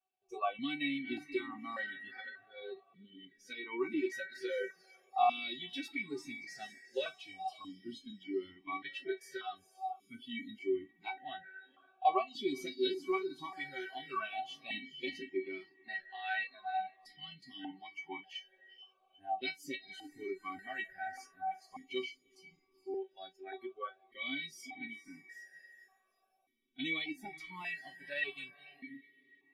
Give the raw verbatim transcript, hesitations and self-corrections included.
delay. My name is Darren Murray, if you haven't heard me say it already this episode. Uh, you've just been listening to some live tunes from Brisbane duo Barbiturates. Um, hope you enjoyed that one. I'll run you through the set list. Right at the top we heard On The Ranch, then Better Bigger, then I, and then Time Time, Watch Watch. Now that set was recorded by Murray Pass and mixed by Josh Wilson for Live Delay. Good work, guys. Many thanks. Anyway, it's that time of the day again.